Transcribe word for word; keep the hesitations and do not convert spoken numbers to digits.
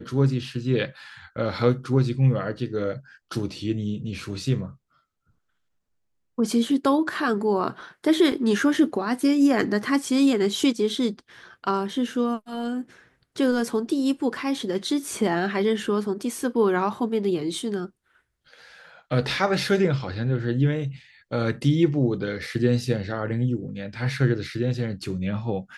侏罗纪世界，呃，还有侏罗纪公园这个主题你，你熟悉吗？我其实都看过，但是你说是寡姐演的，她其实演的续集是，呃，是说这个从第一部开始的之前，还是说从第四部然后后面的延续呢？呃，它的设定好像就是因为，呃，第一部的时间线是二零一五年，它设置的时间线是九年后，